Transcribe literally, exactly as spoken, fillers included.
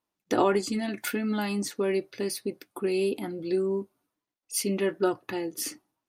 The original trim lines were replaced with grey and blue cinder block tiles.